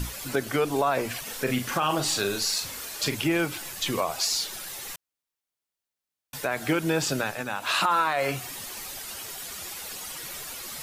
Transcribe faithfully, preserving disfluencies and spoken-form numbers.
the good life that he promises to give to us. That goodness and that, and that high